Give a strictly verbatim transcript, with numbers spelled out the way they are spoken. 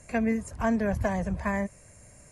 Can be under a thousand pounds.